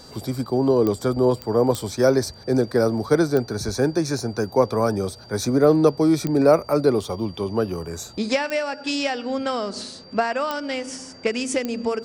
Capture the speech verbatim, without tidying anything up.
justificó uno de los tres nuevos programas sociales en el que las mujeres de entre sesenta y sesenta y cuatro años recibirán un apoyo similar al de los adultos mayores. Y ya veo aquí algunos varones que dicen, ¿y por